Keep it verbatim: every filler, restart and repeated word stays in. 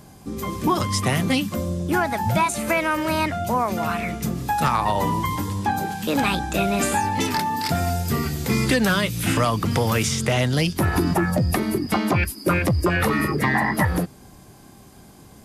Look, Stanley. You're the best friend on land or water. Oh. Good night, Dennis. Good night, Frog Boy Stanley.